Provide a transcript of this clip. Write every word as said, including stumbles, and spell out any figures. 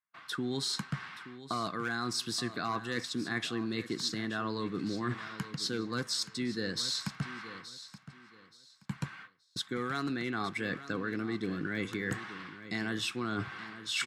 tools uh, around specific objects to actually make it stand out a little bit more. So let's do this. Let's go around the main object that we're going to be doing right here. And I just want to